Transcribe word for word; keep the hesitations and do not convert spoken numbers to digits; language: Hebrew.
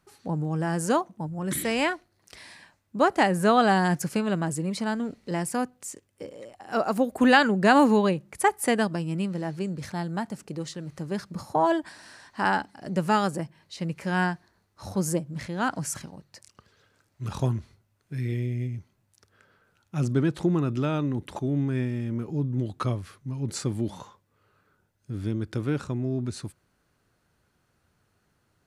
הוא אמור לעזור, הוא אמור לסייע. בוא תעזור לצופים ולמאזינים שלנו לעשות, עבור כולנו, גם עבורי, קצת סדר בעניינים ולהבין בכלל מה תפקידו של מתווך בכל הדבר הזה שנקרא חוזה, מחירה או שכירות. נכון. אז באמת תחום הנדל"ן הוא תחום מאוד מורכב, מאוד סבוך, ומתווך אמור בסוף